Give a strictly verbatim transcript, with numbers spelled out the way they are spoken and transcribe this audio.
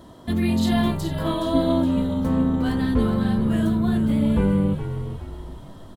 Reach out to call you, but I know I will one day.